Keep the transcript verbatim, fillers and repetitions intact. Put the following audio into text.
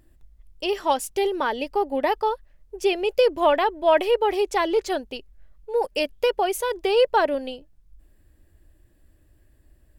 ଏ hostel ମାଲିକଗୁଡ଼ାକ ଯେମିତି ଭଡ଼ା ବଢ଼େଇ ବଢ଼େଇ ଚାଲିଛନ୍ତି, ମୁଁ ଏତେ ପଇସା ଦେଇପାରୁନି ।